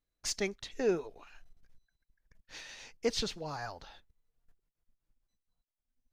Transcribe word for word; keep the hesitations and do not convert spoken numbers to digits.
extinct too. It's just wild.